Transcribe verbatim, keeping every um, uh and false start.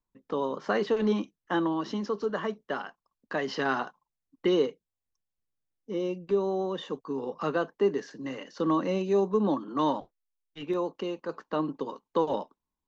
えっと、最初に、あの、新卒で入った会社で、営業職を上がってですね、その営業部門の事業計画担当と、